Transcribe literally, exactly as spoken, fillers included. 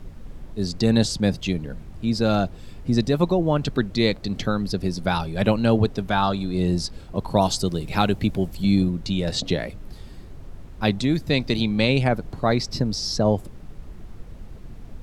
is Dennis Smith Junior He's a he's a difficult one to predict in terms of his value. I don't know what the value is across the league. How do people view D S J? I do think that he may have priced himself